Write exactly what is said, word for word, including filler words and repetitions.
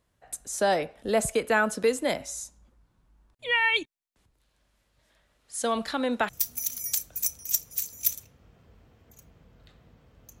So let's get down to business. Yay! So I'm coming back.